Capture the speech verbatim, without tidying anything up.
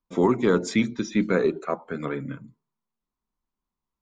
Erfolge erzielte sie bei Etappenrennen.